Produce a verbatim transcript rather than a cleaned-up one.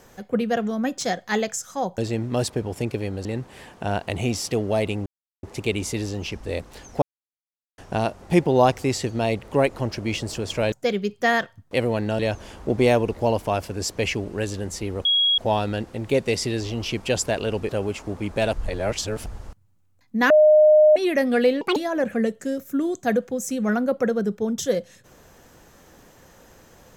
குடிவரவு அமைச்சர் Alex hack. Most people think of him as in uh, and he's still waiting to get his citizenship there. Uh, people like this have made great contributions to Australia. தெரிவித்தார். Everyone knows will be able to qualify for the special residency requirement and get their citizenship just that little bit, which will be better. இடங்களில் பணியாளர்களுக்கு flu தடுப்பூசி வழங்கப்படுவது போன்று